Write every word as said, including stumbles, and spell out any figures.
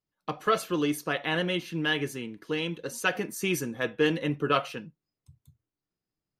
A press release by Animation Magazine claimed a second season had been in production.